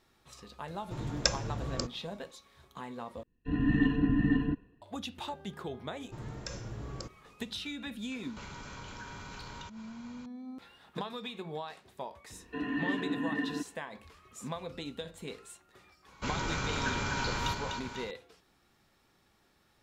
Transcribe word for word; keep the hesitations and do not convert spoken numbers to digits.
I love a good, I love a lemon sherbet. I love a... What would your pub be called, mate? The Tube of You. Mine would be the White Fox. Mine would be the Righteous Stag. Mine would be the Tits. Mine would be the Drop Me Bit.